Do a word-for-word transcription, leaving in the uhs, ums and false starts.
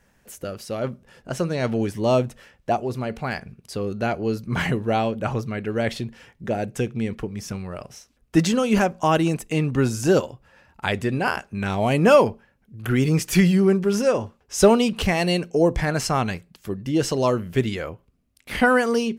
stuff. So I've, that's something I've always loved. That was my plan. So that was my route. That was my direction. God took me and put me somewhere else. Did you know you have audience in Brazil? I did not. Now I know. Greetings to you in Brazil. Sony, Canon, or Panasonic for D S L R video. Currently,